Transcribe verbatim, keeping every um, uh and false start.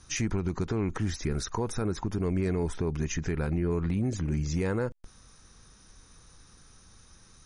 și producătorul Christian Scott s-a născut în o mie nouă sute optzeci și trei la New Orleans, Louisiana,